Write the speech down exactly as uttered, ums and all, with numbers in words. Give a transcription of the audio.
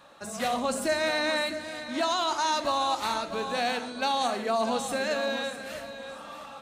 یا حسین یا ابا عبدالله یا حسین